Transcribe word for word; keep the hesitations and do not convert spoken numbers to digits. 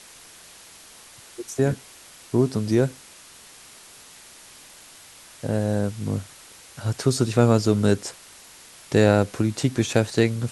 Geht's dir? Gut, und dir? Ähm, tust du dich manchmal so mit der Politik beschäftigen